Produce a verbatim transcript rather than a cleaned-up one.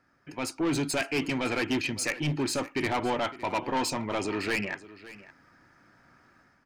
воспользуются этим возродившимся импульсом в переговорах по вопросам разоружения.